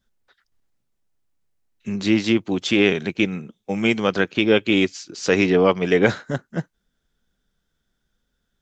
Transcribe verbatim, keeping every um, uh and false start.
जी जी पूछिए, लेकिन उम्मीद मत रखिएगा कि सही जवाब मिलेगा।